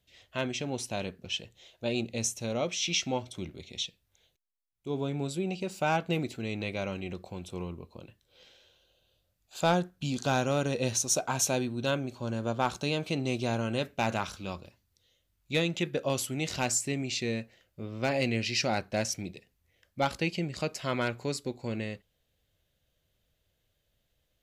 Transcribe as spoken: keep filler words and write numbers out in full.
همیشه مضطرب باشه و این اضطراب شش ماه طول بکشه. دومین موضوع اینه که فرد نمیتونه این نگرانی رو کنترل بکنه. فرد بیقرار، احساس عصبی بودن میکنه و وقتایی هم که نگرانه بد اخلاقه، یا اینکه به آسونی خسته میشه و انرژیشو از دست میده. وقتایی که میخواد تمرکز بکنه